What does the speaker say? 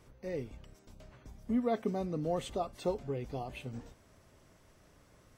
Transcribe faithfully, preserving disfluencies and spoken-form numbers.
A. We recommend the More Stop Tilt Brake option.